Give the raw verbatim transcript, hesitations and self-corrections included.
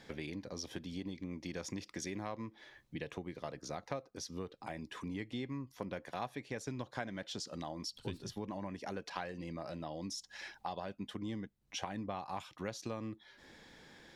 erwähnt. Also für diejenigen, die das nicht gesehen haben, wie der Tobi gerade gesagt hat, es wird ein Turnier geben. Von der Grafik her sind noch keine Matches announced. Richtig. Und es wurden auch noch nicht alle Teilnehmer announced. Aber halt ein Turnier mit scheinbar acht Wrestlern.